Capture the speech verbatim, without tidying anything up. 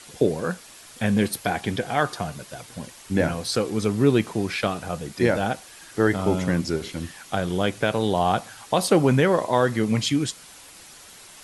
pour, and it's back into our time at that point. Yeah. You know, so it was a really cool shot how they did yeah. that. Very cool um, transition. I like that a lot. Also, when they were arguing, when she was